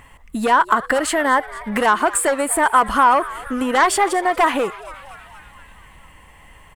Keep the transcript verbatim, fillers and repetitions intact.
या आकर्षणात ग्राहक सेवेचा अभाव निराशाजनक आहे.